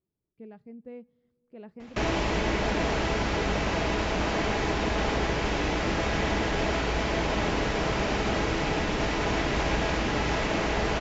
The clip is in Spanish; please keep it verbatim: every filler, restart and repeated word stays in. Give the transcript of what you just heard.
que la gente... Que la gente...